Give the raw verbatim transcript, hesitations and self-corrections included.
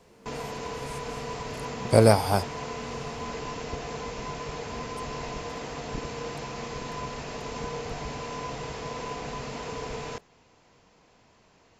بلعها.